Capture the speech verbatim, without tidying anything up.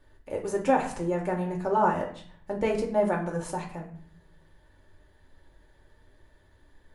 It was addressed to Yevgeny Nikolaevich and dated November the second.